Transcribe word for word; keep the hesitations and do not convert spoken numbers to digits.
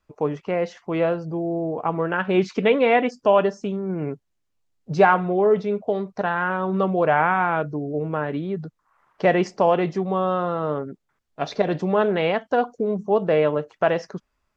podcast foi as do Amor na Rede, que nem era história assim de amor de encontrar um namorado ou um marido, que era a história de uma, acho que era de uma neta com o vô dela, que parece que